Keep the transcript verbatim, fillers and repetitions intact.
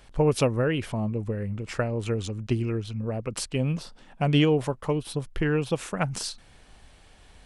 Poets are very fond of wearing the trousers of dealers in rabbit skins and the overcoats of peers of France.